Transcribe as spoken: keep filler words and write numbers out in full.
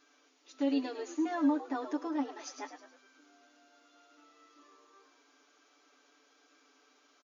一人の娘を持った男がいました。